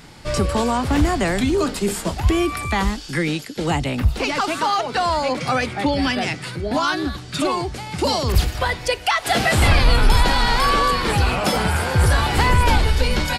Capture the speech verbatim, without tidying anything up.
to pull off another beautiful big fat Greek wedding. Take, yeah, a, take photo. a photo! All right, pull my neck. One, two, pull! But you got to remain.